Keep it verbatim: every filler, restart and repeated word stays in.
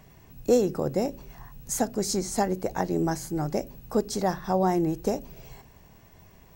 英語で作詞されてありますので、こちらハワイにて